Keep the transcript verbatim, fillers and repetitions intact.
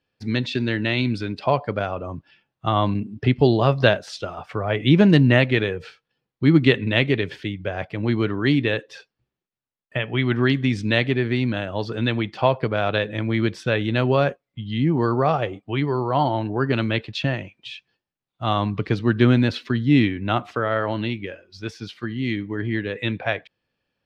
mention their names and talk about them. Um, people love that stuff, right? Even the negative, we would get negative feedback and we would read it, and we would read these negative emails, and then we'd talk about it and we would say, you know what? You were right. We were wrong. We're going to make a change. Um, because we're doing this for you, not for our own egos. This is for you. We're here to impact